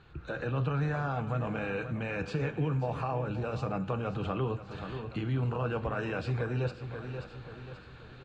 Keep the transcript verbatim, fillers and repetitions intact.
El otro día, bueno, me, me eché un mojado el día de San Antonio a tu salud y vi un rollo por allí, así que diles...